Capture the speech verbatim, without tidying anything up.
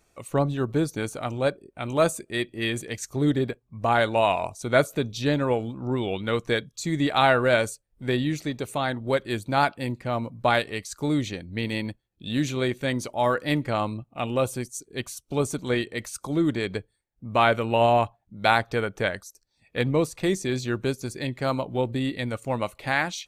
from your business unless, unless it is excluded by law. So that's the general rule. Note that to the I R S, they usually define what is not income by exclusion, meaning usually things are income unless it's explicitly excluded by the law. Back to the text. In most cases, your business income will be in the form of cash,